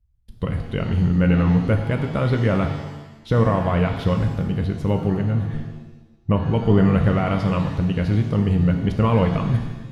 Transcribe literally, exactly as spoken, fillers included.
vaihtoehtoja, mihin me menemme, mutta ehkä jätetään se vielä seuraavaan jaksoon, että mikä sitten se lopullinen, no lopullinen on ehkä väärä sana, mutta mikä se sitten on, mihin me, mistä me aloitamme.